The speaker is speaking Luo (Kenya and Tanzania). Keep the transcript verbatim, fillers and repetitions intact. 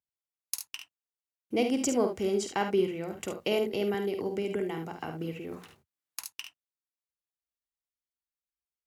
Ne gitimo penj abiriyo to en ema ne obedo namba abiriyo.